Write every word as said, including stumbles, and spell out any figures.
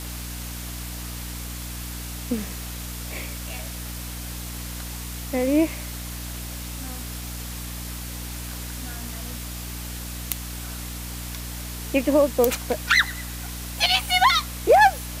Ready? No. Come on, Daddy. You have to hold both. But